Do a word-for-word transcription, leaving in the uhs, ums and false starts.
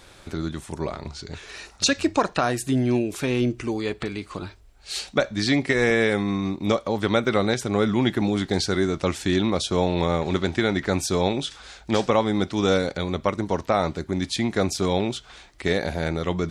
Degli Furlan, sì. C'è che portais di new fe in più e pellicole? Beh, dicono che no, ovviamente la nostra non è l'unica musica inserita dal film, ma sono una ventina di canzoni. No, però vi metto una parte importante, quindi cinque canzoni che è una roba